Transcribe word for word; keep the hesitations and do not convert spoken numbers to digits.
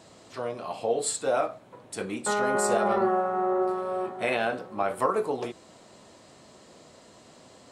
string a whole step to meet string seven, and my vertical lead